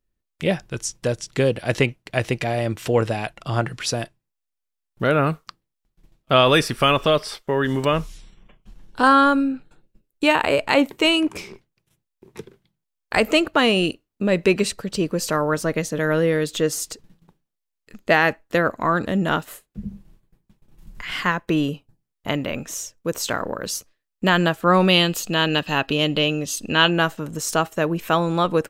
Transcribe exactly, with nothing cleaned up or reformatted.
Yeah, that's that's good. I think I think I am for that one hundred percent. Right on. Uh, Lacey, final thoughts before we move on? Um, yeah, I, I think I think my my biggest critique with Star Wars, like I said earlier, is just that there aren't enough happy endings with Star Wars. Not enough romance, not enough happy endings, not enough of the stuff that we fell in love with